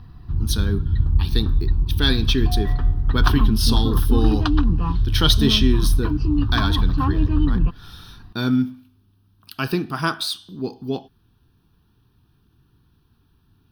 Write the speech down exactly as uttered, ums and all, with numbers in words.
And so I think it's fairly intuitive. Web three can solve for the trust issues that A I is going to create, right? Um, I think perhaps what what